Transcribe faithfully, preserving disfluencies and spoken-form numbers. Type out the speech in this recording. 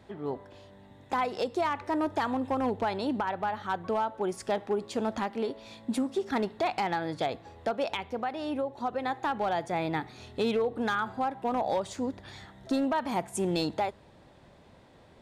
রোগ, তাই একে আটকানোর তেমন কোনো উপায় নেই। বারবার হাত ধোয়া, পরিষ্কার পরিচ্ছন্ন থাকলে ঝুঁকি খানিকটা এড়ানো যায়। তবে একেবারে এই রোগ হবে না তা বলা যায় না। এই রোগ না হওয়ার কোনো ওষুধ কিংবা ভ্যাকসিন নেই, তাই